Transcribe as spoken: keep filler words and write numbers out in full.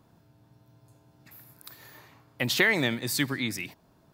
And sharing them is super easy.